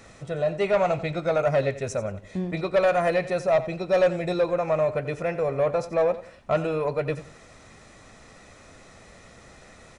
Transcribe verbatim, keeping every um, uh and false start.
కొంచెం లెంతీగా మనం pink colour highlight చేసామండి. పింక్ కలర్ హైలైట్ చేసి ఆ పింక్ కలర్ మిడిల్ లో కూడా మనం ఒక డిఫరెంట్ లోటస్ ఫ్లవర్ అండ్ ఒక